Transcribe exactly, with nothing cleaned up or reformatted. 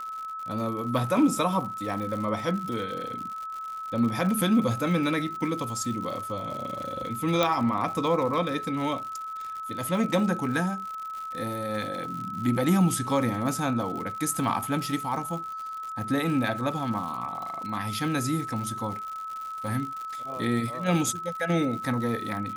انا بهتم الصراحه ب- يعني لما بحب لما بحب فيلم بهتم ان انا اجيب كل تفاصيله بقى. فالفيلم ده عم قعدت ادور وراه لقيت ان هو في الافلام الجامده كلها آه، بيبقى ليها موسيقار. يعني مثلا لو ركزت مع افلام شريف عرفة هتلاقي ان اغلبها مع مع هشام نزيه كموسيقار، فاهم؟ اه إيه، هنا اه الموسيقى كانوا كانوا جاي يعني